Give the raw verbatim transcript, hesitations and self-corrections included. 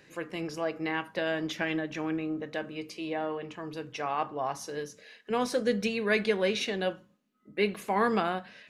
for things like NAFTA and China joining the W T O in terms of job losses, and also the deregulation of big pharma